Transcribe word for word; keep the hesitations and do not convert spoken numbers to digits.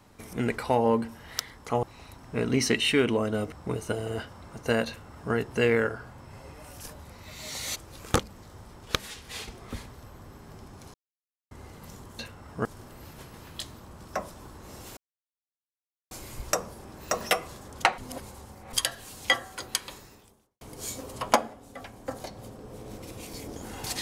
in the cog. At least it should line up with, uh, with that right there.